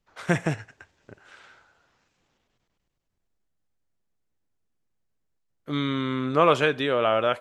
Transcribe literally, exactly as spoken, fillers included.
Mm, no lo sé, tío. La verdad